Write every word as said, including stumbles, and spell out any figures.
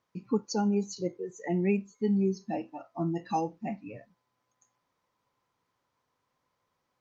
He puts on his slippers and reads the newspaper on the cold patio.